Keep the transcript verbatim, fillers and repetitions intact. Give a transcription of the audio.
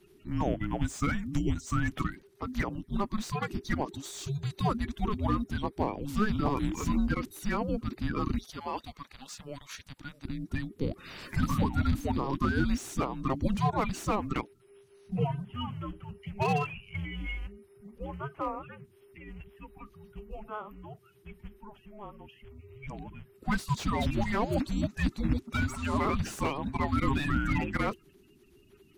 nove nove sei due sei tre. Abbiamo una persona che ha chiamato subito, addirittura durante la pausa, e la ringraziamo perché ha richiamato perché non siamo riusciti a prendere in tempo la sua telefonata. È Alessandra. Buongiorno Alessandra. Buongiorno a tutti voi e buon Natale e soprattutto buon anno e che il prossimo anno sia migliore. Questo ce lo auguriamo tutti e tutte, signora Alessandra, veramente. Grazie.